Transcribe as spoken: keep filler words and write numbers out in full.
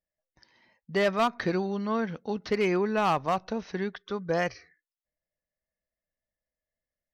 Det var kronor och treo lavat och frukt och bär.